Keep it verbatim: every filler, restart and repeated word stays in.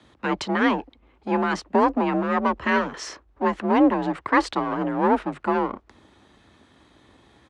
But tonight you must build me a marble palace, with windows of crystal and a roof of gold.